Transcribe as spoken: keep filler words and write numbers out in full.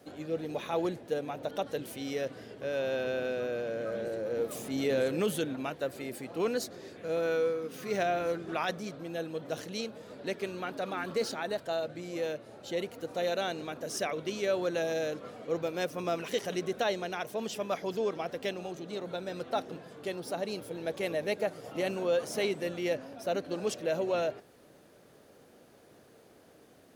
يدور محاولة معناتها قتل في في نزل معناتها في في تونس فيها العديد من المدخلين، لكن معناتها ما عندهاش علاقة بشركة الطيران معناتها السعودية، ولا ربما فما الحقيقة اللي ديتاي ما نعرفهمش. فما حضور معناتها كانوا موجودين ربما من الطاقم كانوا ساهرين في المكان هذاك، لأنه السيد اللي صارت له المشكلة هو